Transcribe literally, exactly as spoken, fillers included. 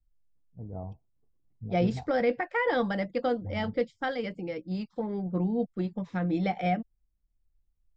Legal. E aí Legal. explorei pra caramba, né? Porque quando- é o Aham. que eu te falei, assim, é, ir com um grupo, ir com família é.